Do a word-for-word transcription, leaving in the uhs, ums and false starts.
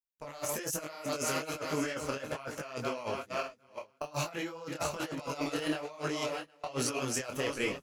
پراسته سره د زړه د کومې خدای پاک ته دعا وکړه او هر یو د خپلې بد عملۍ نه واوړي او ظلم زیاتی پرېږدي.